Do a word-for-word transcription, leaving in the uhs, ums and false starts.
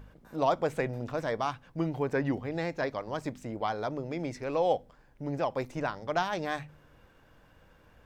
ร้อยเปอร์เซ็นต์มึงเข้าใจป่ะมึงควรจะอยู่ให้แน่ใจก่อนว่าสิบสี่วันแล้วมึงไม่มีเชื้อโรคมึงจะออกไปทีหลังก็ได้ไง